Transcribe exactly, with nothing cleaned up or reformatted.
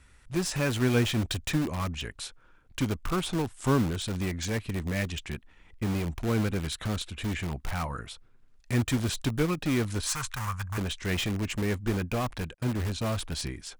This has relation to two objects: to the personal firmness of the executive magistrate in the employment of his constitutional powers, and to the stability of the system of administration which may have been adopted under his auspices.